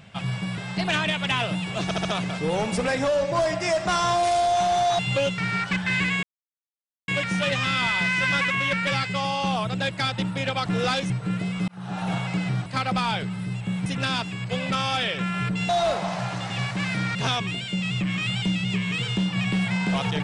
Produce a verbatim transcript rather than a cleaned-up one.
នេះមិនហើយអ្នកបដាល់សូមសម្លេងហូមួយទៀតមកบึกบึกសីហាសមាជិកកីឡាករដំណើរការទីពីររបស់ក្លៅខារ៉ាបាវស៊ីណាតវងណយខំ